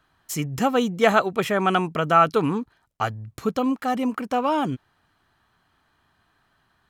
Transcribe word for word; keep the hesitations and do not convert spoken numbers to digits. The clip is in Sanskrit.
सिद्धवैद्यः उपशमनं प्रदातुम् अद्भुतं कार्यं कृतवान्।